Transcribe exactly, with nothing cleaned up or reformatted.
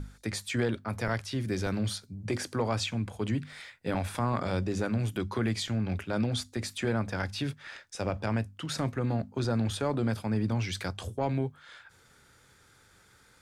textuelles interactives, des annonces d'exploration de produits et enfin euh, des annonces de collection. Donc l'annonce textuelle interactive, ça va permettre tout simplement aux annonceurs de mettre en évidence jusqu'à trois mots